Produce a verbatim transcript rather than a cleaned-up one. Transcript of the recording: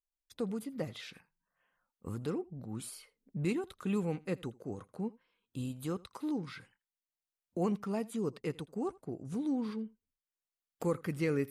Что будет дальше? Вдруг гусь берет клювом эту корку и идет к луже. Он кладет эту корку в лужу. Корка делает